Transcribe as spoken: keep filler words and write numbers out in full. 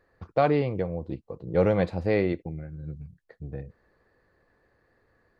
닭다리인 경우도 있거든. 여름에 자세히 보면은 근데